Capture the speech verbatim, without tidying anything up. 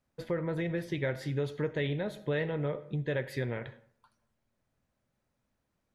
Formas de investigar si dos proteínas pueden o no interaccionar.